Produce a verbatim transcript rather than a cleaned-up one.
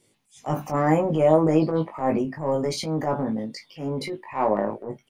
A Fine Gael Labour Party coalition government came to power with